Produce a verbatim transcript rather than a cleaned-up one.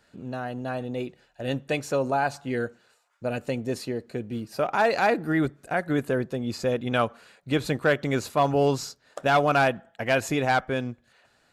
nine, nine and eight. I didn't think so last year, but I think this year it could be. So I, I agree with I agree with everything you said. You know, Gibson correcting his fumbles. That one, I I got to see it happen.